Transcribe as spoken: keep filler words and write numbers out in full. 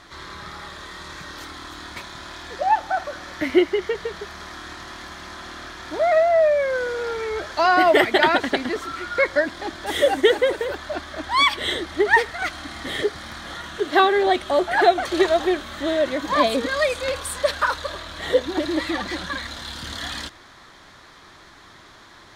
Oh my gosh, he disappeared. The powder like all come came up and flew in your face. That's really deep snow.